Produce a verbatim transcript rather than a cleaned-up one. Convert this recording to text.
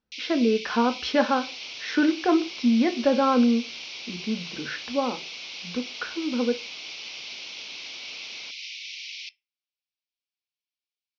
लेखाभ्यः शुल्कं कियत् ददामि इति दृष्ट्वा दुःखं भवति।